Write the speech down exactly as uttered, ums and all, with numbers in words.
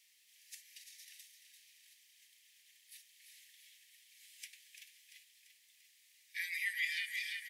And here we have, we have